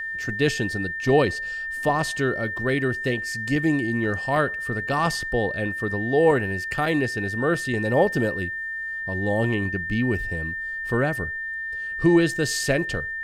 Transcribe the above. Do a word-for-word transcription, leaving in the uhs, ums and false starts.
traditions and the joys. Foster a greater thanksgiving in your heart for the gospel and for the Lord and his kindness and his mercy, and then ultimately a longing to be with him forever. Who is the center